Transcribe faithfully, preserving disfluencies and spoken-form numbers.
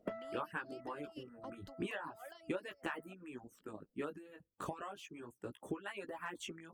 یا حمومای عمومی میرفت، یاد قدیم میافتاد، یاد کاراش میافتاد، کلا یاد هر چی میافتاد.